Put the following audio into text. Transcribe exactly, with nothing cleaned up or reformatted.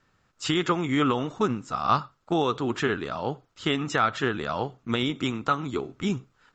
其中鱼龙混杂、过度治疗、添加治疗、没病当有病，